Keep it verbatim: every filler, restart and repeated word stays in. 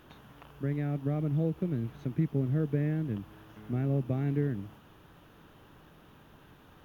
bring out Robin Holcomb and some people in her band, and Milo Binder, and